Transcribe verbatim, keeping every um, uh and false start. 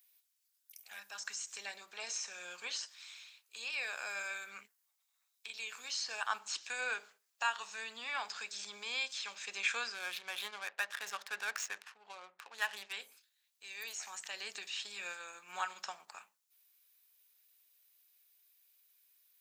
euh, parce que c'était la noblesse euh, russe. Et, euh, et les Russes un petit peu parvenus, entre guillemets, qui ont fait des choses, j'imagine, ouais, pas très orthodoxes pour, pour y arriver. Et eux, ils sont installés depuis euh, moins longtemps, quoi.